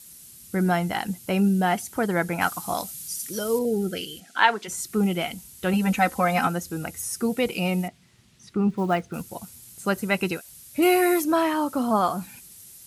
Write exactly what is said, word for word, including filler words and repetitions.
Remind them they must pour the rubbing alcohol slowly. I would just spoon it in. Don't even try pouring it on the spoon. Like, scoop it in spoonful by spoonful. So let's see if I can do it. Here's my alcohol.